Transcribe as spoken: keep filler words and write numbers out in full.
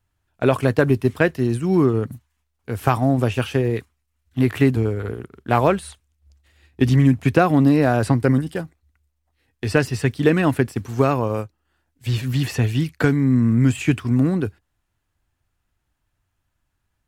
Alors que la table était prête et Zou, euh, Pharan va chercher les clés de la Rolls. Et dix minutes plus tard, on est à Santa Monica. Et ça, c'est ça qu'il aimait, en fait, c'est pouvoir euh, vivre, vivre sa vie comme monsieur tout le monde.